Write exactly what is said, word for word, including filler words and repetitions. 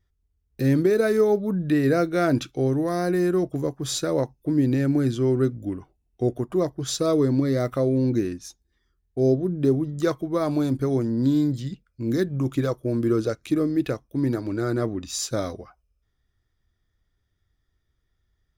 Embeera y'obudde eraga nti olwaleero okuva ku ssaawa kkumi n'emu ez'olweggulo okutuuka ku ssaawa emu ey'akawungeezi, obudde bujja kubaamu empewo nnyingi ng'eddukira ku mbiro za kilomita kkumi na munaana buli ssaawa.